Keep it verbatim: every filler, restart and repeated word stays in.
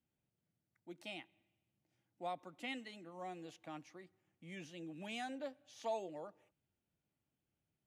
We can't. While pretending to run this country using wind, solar,